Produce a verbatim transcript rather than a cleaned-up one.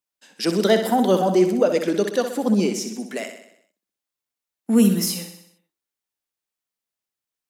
Je voudrais prendre rendez-vous avec le docteur Fournier, s'il vous plaît. Oui, monsieur.